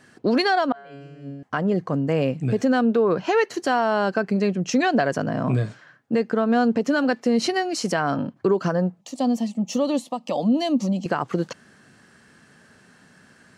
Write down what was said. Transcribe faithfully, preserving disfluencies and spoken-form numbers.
우리나라만 아닐 건데 네. 베트남도 해외 투자가 굉장히 좀 중요한 나라잖아요. 네. 근데 그러면 베트남 같은 신흥 시장으로 가는 투자는 사실 좀 줄어들 수밖에 없는 분위기가 앞으로도